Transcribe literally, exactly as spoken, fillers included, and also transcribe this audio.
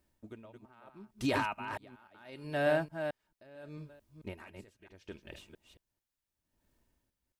genommen haben. Die haben ja eine, ähm, nee, nein, nee, das stimmt nicht.